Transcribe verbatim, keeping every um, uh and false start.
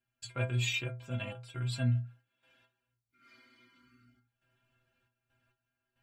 by this ship than answers, and